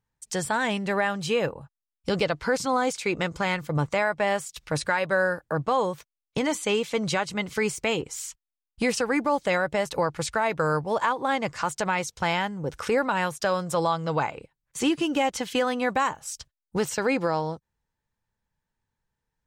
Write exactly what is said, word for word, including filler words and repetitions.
designed around you. You'll get a personalized treatment plan from a therapist, prescriber, or both in a safe and judgment-free space. Your Cerebral therapist or prescriber will outline a customized plan with clear milestones along the way, so you can get to feeling your best. With Cerebral,